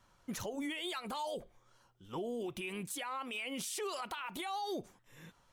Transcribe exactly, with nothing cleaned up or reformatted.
抽鸳鸯刀，鹿鼎加冕射大雕。